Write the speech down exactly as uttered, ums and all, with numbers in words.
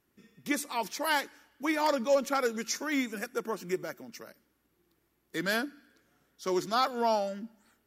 gets off track, we ought to go and try to retrieve and help that person get back on track. Amen? So it's not wrong